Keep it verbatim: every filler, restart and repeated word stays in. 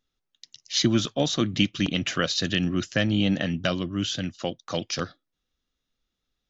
She was also deeply interested in Ruthenian and Belarusian folk culture.